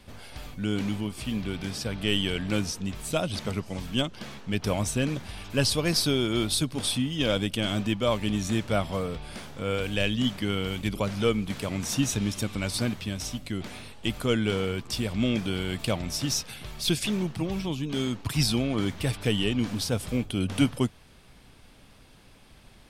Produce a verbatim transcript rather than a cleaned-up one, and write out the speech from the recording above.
le nouveau film de, de Sergueï Loznitsa, j'espère que je prononce bien, metteur en scène. La soirée se, se poursuit avec un, un débat organisé par euh, euh, la Ligue des droits de l'homme du quarante-six, Amnesty International, et puis ainsi que École euh, Tiers-Monde quarante-six. Ce film nous plonge dans une prison euh, kafkaïenne où, où s'affrontent deux procureurs